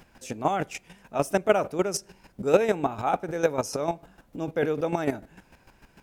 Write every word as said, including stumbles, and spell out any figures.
e norte, as temperaturas ganham uma rápida elevação no período da manhã.